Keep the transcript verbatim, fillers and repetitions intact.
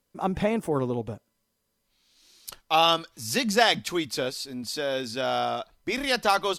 I'm paying for it a little bit. Um, Zigzag tweets us and says, uh, birria tacos